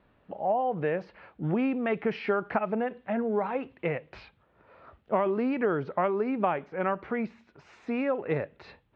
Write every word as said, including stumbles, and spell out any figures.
all this, we make a sure covenant and write it. Our leaders, our Levites, and our priests seal it.